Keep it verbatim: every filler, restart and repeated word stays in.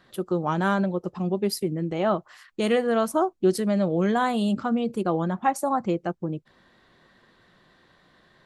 조금 완화하는 것도 방법일 수 있는데요. 예를 들어서 요즘에는 온라인 커뮤니티가 워낙 활성화돼 있다 보니까